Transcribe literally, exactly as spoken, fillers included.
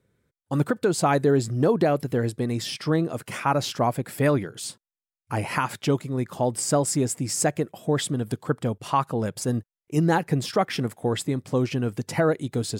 On the crypto side, there is no doubt that there has been a string of catastrophic failures. I half-jokingly called Celsius the second horseman of the crypto-apocalypse, and in that construction, of course, the implosion of the Terra ecosystem